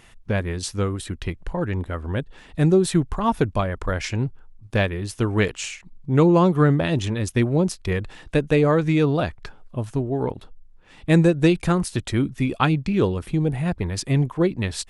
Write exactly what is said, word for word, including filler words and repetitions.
that is, those who take part in government, and those who profit by oppression, that is, the rich, no longer imagine, as they once did, that they are the elect of the world, and that they constitute the ideal of human happiness and greatness,